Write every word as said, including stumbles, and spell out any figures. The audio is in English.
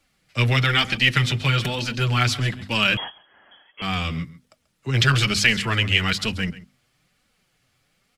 of whether or not the defense will play as well as it did last week, but um, in terms of the Saints running game, I still think